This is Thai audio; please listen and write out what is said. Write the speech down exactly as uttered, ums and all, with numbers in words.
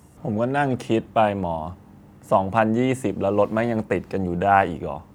ผมก็นั่งคิดไปหมอสองพันยี่สิบแล้วรถไม่ยังติดกันอยู่ได้อีกเหรอ